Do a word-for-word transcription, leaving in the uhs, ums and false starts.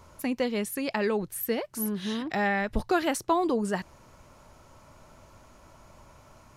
s'intéresser à l'autre sexe mm-hmm. euh, pour correspondre aux attentes